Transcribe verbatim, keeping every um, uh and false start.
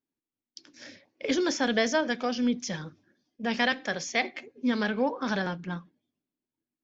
És una cervesa de cos mitjà, de caràcter sec i amargor agradable.